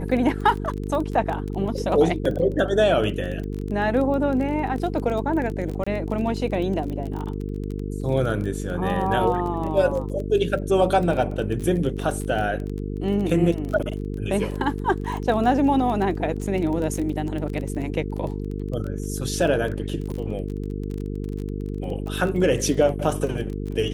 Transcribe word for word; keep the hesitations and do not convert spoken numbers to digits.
逆にそうきたか面白い。これ食べだよみたいな。なるほどね。あ、ちょっとこれ分かんなかったけどこれこれも美味しいからいいんだみたいな。そうなんですよね。なんか俺は本当に発音分かんなかったんで全部パスタ、うんうん、ペンネカレーなんですよ。じゃあ同じものをなんか常にオーダーするみたいになるわけですね。結構。そうなんです。そしたらなんか結構もうもう半ぐらい違うパスタで